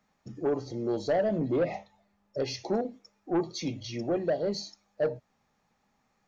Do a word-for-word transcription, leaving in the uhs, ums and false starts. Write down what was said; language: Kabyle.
ur telluẓ ara mliḥ acku ur tt-yeǧǧi wallaɣ-is ad